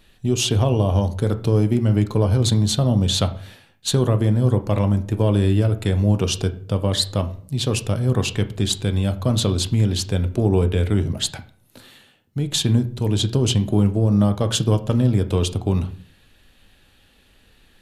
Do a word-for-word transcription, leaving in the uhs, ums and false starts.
Jussi Halla-aho kertoi viime viikolla Helsingin Sanomissa seuraavien europarlamenttivaalien jälkeen muodostettavasta isosta euroskeptisten ja kansallismielisten puolueiden ryhmästä. Miksi nyt olisi toisin kuin vuonna kaksituhattaneljätoista, kun